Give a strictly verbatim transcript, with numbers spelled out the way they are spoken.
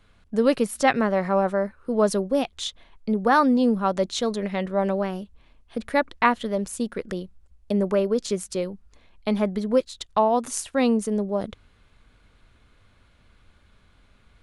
The wicked stepmother, however, who was a witch, and well knew how the children had run away, had crept after them secretly, in the way witches do, and had bewitched all the springs in the wood.